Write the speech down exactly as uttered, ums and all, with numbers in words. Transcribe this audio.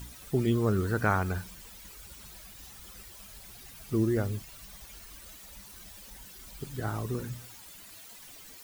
พรุ่งนี้เป็นวันหยุดราชการนะรู้หรือยังยาวด้วย